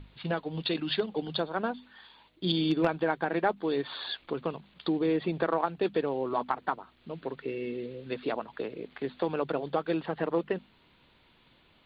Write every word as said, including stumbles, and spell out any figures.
medicina con mucha ilusión, con muchas ganas, y durante la carrera pues pues bueno, tuve ese interrogante, pero lo apartaba, ¿no? Porque decía, bueno, que, que esto me lo preguntó aquel sacerdote